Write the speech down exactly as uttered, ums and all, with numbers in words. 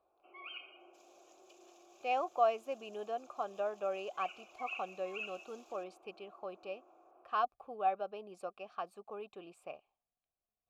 তেওঁ কয় যে বিনোদন খণ্ডৰ দৰেই আতিথ্য খণ্ডইও নতুন পৰিস্থিতিৰ সৈতে খাপ খুওৱাৰ বাবে নিজকে সাজু কৰি তুলিছে।